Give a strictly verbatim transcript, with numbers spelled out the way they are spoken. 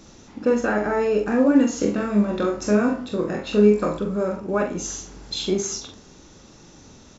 because I, I, I want to sit down with my daughter to actually talk to her what is she's